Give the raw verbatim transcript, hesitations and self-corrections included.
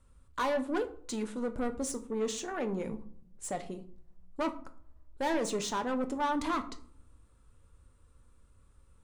"I have waked you for the purpose of reassuring you," said he. "Look, there is your shadow with the round hat."